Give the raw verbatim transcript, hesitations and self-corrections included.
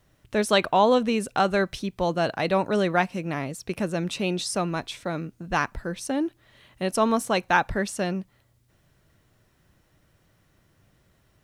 there's like all of these other people that I don't really recognize because I'm changed so much from that person. And it's almost like that person